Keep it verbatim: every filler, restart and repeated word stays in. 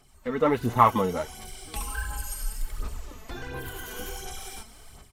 Every time it's just half money back.